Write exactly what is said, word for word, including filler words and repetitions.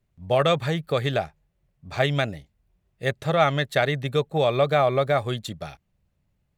ବଡ଼ଭାଇ କହିଲା, ଭାଇମାନେ, ଏଥର ଆମେ ଚାରି ଦିଗକୁ ଅଲଗା ଅଲଗା ହୋଇଯିବା ।